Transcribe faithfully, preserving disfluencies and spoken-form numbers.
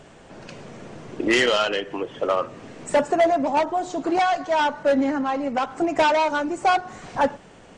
जी वालेकुम अस्सलाम। सबसे पहले बहुत बहुत शुक्रिया कि आपने हमारे लिए वक्त निकाला। गांधी साहब,